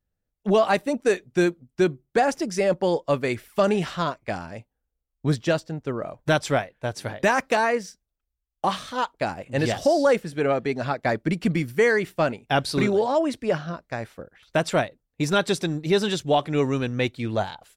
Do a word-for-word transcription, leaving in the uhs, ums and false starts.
Well, I think that the the best example of a funny hot guy was Justin Theroux. That's right. That's right. That guy's a hot guy, and his yes. whole life has been about being a hot guy, but he can be very funny. Absolutely. But he will always be a hot guy first. That's right. He's not just in, he doesn't just walk into a room and make you laugh.